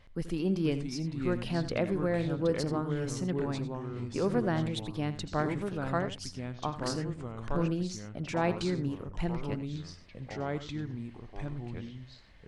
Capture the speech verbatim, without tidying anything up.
With the Indians, who were camped everywhere in the woods along the Assiniboine, the overlanders began to barter for carts, oxen, ponies, and dried deer meat or pemmican.